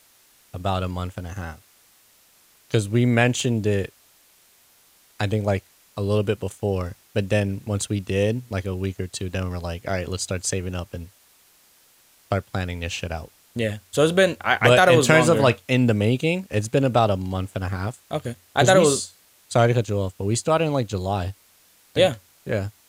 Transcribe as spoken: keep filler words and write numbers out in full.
about a month and a half. Because we mentioned it, I think, like a little bit before. But then once we did, like a week or two, then we're like, all right, let's start saving up and start planning this shit out. Yeah. So it's been, I, I thought it was in terms longer. of like in the making, it's been about a month and a half. Okay. I thought it was. Sorry to cut you off, but we started in like July. Yeah. Yeah.